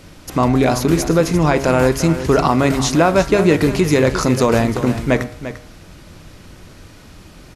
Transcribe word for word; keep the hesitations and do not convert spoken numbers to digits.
Մամուլի ասուլից տվեցին ու հայտարարեցին, որ ամեն ինչ լավ է և երկնքից երեք խնձոր է ընկնում, մեկ